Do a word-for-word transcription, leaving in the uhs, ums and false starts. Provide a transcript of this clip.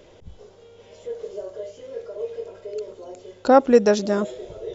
капли дождя